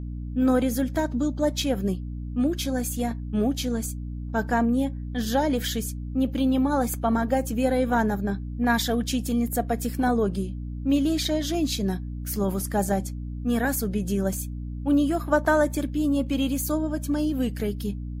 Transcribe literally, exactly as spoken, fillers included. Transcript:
Но результат был плачевный. Мучилась я, мучилась, пока мне, сжалившись, не принималась помогать Вера Ивановна, наша учительница по технологии. Милейшая женщина, к слову сказать, не раз убедилась. У нее хватало терпения перерисовывать мои выкройки,